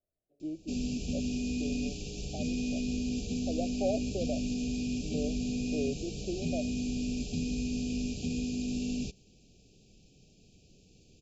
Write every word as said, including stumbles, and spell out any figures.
ikke at finde grænser. Så jeg fortsætter med øh, det tema.